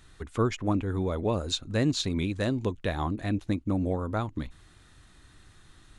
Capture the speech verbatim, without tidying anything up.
would first wonder who I was, then see me, then look down and think no more about me.